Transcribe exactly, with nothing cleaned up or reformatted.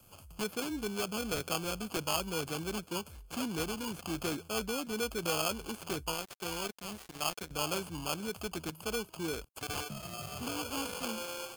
ये फिल्म दुनिया भर में कामयाबी के बाद नौ जनवरी को थी मेरे लिए की गई और दो दिनों के दौरान इसके पाँच करोड़ तीस लाख डॉलर मालियत के टिकट फरोख्त हुए।